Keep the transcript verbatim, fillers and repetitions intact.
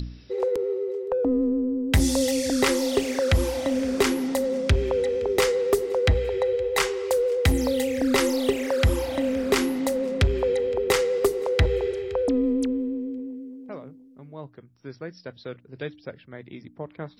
Hello, and welcome to this latest episode of the Data Protection Made Easy podcast,